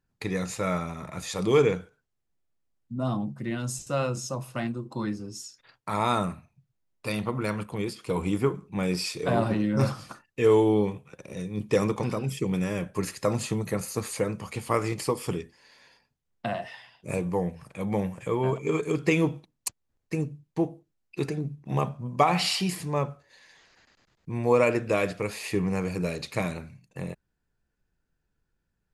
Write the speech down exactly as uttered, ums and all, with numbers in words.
Criança assustadora? Não, criança sofrendo coisas. Ah, tem problemas com isso, porque é horrível, mas É eu, horrível. eu é, entendo como tá no filme, né? Por isso que tá no filme criança sofrendo, porque faz a gente sofrer. É, É bom, é bom. Eu, é. eu, eu tenho, tenho pou- eu tenho uma baixíssima moralidade pra filme, na verdade, cara.